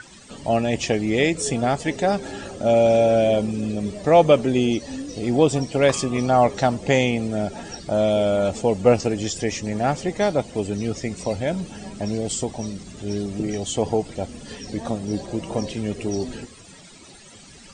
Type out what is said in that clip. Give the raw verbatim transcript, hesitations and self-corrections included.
on H I V AIDS in Africa. Um, probably he was interested in our campaign uh, for birth registration in Africa. That was a new thing for him, and we also con we also hope that we, con we could continue to